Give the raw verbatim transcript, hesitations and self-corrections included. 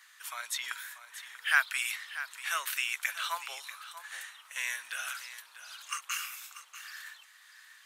defines you happy, happy, healthy, and humble. And, uh,